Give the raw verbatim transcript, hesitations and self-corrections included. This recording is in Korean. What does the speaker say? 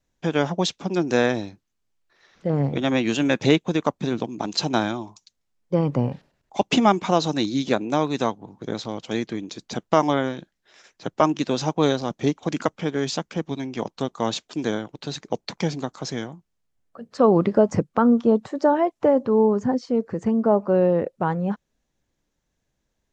카페를 하고 싶었는데, 네, 왜냐면 요즘에 베이커리 카페들 너무 많잖아요. 네네. 커피만 팔아서는 이익이 안 나오기도 하고, 그래서 저희도 이제 제빵을, 제빵기도 사고 해서 베이커리 카페를 시작해 보는 게 어떨까 싶은데, 어떻게, 어떻게 생각하세요? 그쵸. 우리가 제빵기에 투자할 때도 사실 그 생각을 많이